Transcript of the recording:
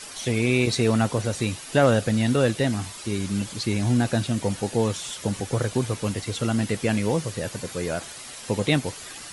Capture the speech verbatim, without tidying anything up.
Sí, sí, una cosa así. Claro, dependiendo del tema. Si, si es una canción con pocos, con pocos recursos, ponte si es solamente piano y voz, o sea, eso te puede llevar poco tiempo.